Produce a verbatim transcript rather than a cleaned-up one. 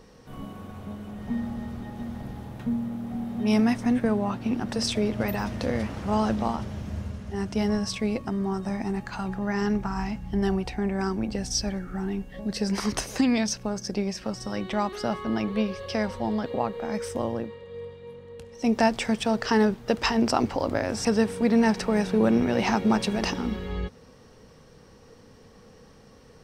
Me and my friend were walking up the street right after volleyball. And at the end of the street, a mother and a cub ran by, and then we turned around, we just started running, which is not the thing you're supposed to do. You're supposed to like drop stuff and like be careful and like walk back slowly. I think that Churchill kind of depends on polar bears, because if we didn't have tourists, we wouldn't really have much of a town.